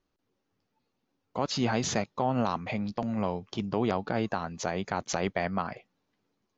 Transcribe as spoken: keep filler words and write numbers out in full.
嗰次喺石崗南慶東路見到有雞蛋仔格仔餅賣